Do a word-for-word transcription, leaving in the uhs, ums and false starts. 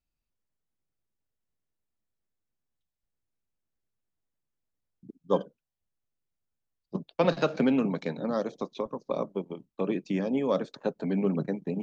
بالظبط. فانا خدت منه المكان، انا عرفت اتصرف بقى ب- بطريقتي يعني، وعرفت خدت منه المكان تاني.